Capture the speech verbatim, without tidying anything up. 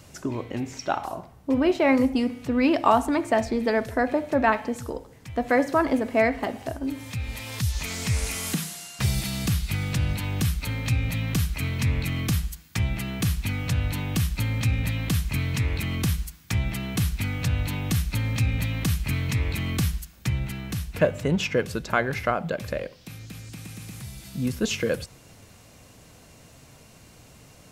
school in style. We'll be sharing with you three awesome accessories that are perfect for back to school. The first one is a pair of headphones. Cut thin strips of tiger stripe duct tape. Use the strips